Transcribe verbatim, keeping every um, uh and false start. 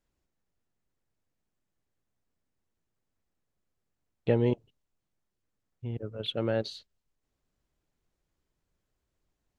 جميل. يا باشا ماشي.